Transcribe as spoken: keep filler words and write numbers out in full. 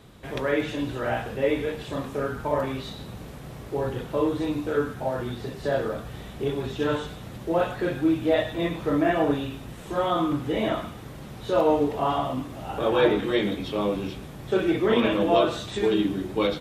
declarations or affidavits from third parties or deposing third parties, et cetera. It was just what could we get incrementally from them. So, um, by way of agreement, so I was just. So the agreement was to. What you request.